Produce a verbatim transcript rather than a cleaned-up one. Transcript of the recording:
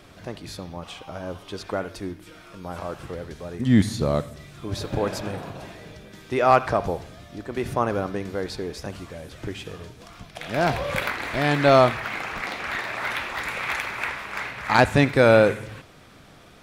Thank you so much. I have just gratitude in my heart for everybody. You suck. Who supports me. The Odd Couple. You can be funny, but I'm being very serious. Thank you, guys. Appreciate it. Yeah. And uh, I think uh,